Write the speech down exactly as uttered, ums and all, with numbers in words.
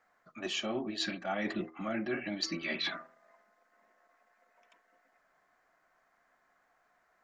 The show is retitled Murder Investigation.